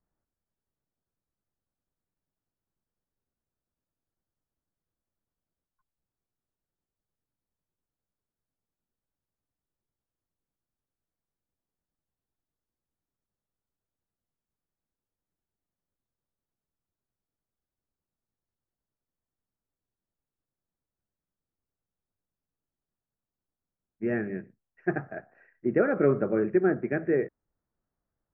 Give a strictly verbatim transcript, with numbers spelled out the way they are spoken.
Bien, bien. Y te hago una pregunta, porque el tema del picante